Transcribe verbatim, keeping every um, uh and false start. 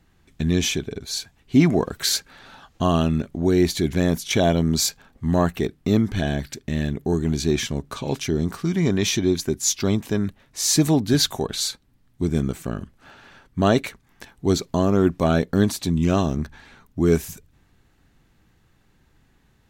initiatives. He works on ways to advance Chatham's market impact and organizational culture, including initiatives that strengthen civil discourse within the firm. Mike was honored by Ernst and Young with